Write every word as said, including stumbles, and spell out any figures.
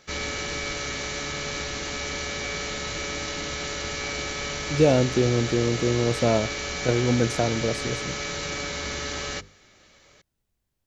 Ya entiendo, entiendo, entiendo. O sea, te recompensaron, por así decirlo.